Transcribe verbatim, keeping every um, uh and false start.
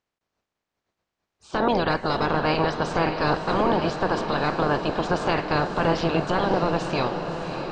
S'ha millorat la barra d'eines de cerca amb una llista desplegable de tipus de cerca per agilitzar la navegació.